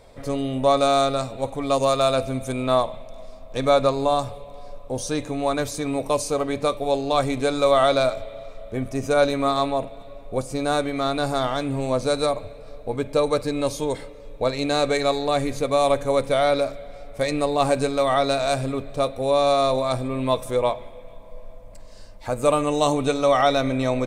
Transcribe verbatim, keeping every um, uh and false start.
ضلالة وكل ضلالة في النار. عباد الله، أوصيكم ونفسي المقصر بتقوى الله جل وعلا، بامتثال ما أمر واجتناب ما نهى عنه وزجر، وبالتوبة النصوح والإنابة إلى الله تبارك وتعالى، فإن الله جل وعلا أهل التقوى وأهل المغفرة. حذرنا الله جل وعلا من يوم